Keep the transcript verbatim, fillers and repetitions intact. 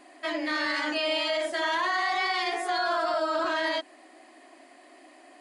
के